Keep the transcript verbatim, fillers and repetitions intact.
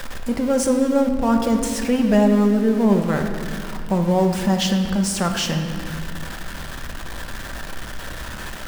It was a little pocket three-barrel revolver of old-fashioned construction.